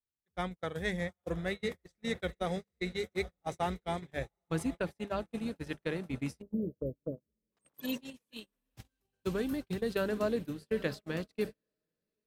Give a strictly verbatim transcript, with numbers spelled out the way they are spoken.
काम कर रहे हैं और मैं ये इसलिए करता हूँ कि ये एक आसान काम है। मज़ीद तफ़सीलात के लिए विजिट करें BBC news dot com. BBC Dubai में खेले जाने वाले दूसरे टेस्ट मैच के